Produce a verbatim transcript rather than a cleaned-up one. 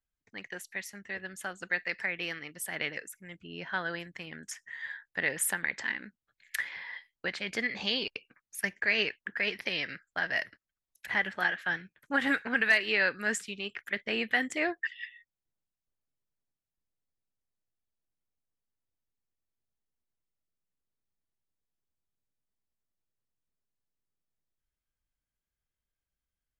like this person threw themselves a birthday party and they decided it was going to be Halloween themed, but it was summertime, which I didn't hate. It's like great, great theme. Love it. Had a lot of fun. What what about you? Most unique birthday you've been to?